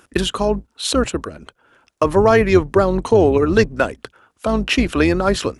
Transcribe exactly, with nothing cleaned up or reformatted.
It is called surturbrand, a variety of brown coal or lignite, found chiefly in Iceland.